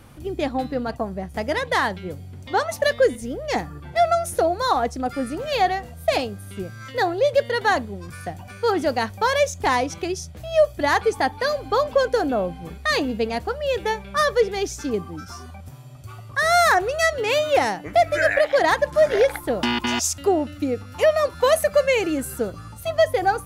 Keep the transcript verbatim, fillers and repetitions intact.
Interrompe uma conversa agradável. Vamos pra cozinha? Eu não sou uma ótima cozinheira. Sente-se. Não ligue pra bagunça. Vou jogar fora as cascas e o prato está tão bom quanto novo. Aí vem a comida. Ovos mexidos. Ah, minha meia! Eu tenho procurado por isso. Desculpe, eu não posso comer isso. Se você não